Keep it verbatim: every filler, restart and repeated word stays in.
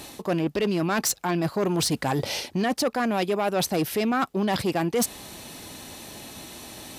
con el premio Max al mejor musical. Nacho Cano ha llevado hasta IFEMA una gigantesca